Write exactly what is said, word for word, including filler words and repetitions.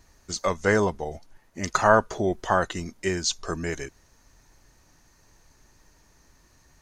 is available and carpool parking is permitted.